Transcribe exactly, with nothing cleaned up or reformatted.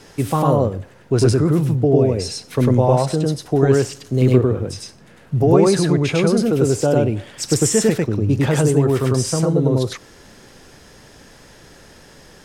He followed was a group of boys from Boston's poorest neighborhoods. Boys who were chosen for the study specifically because they were from some of the most